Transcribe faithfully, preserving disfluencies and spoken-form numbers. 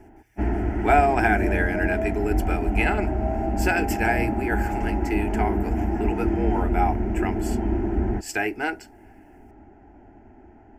Well, howdy there, Internet people, it's Bo again. So today we are going to talk a little bit more about Trump's statement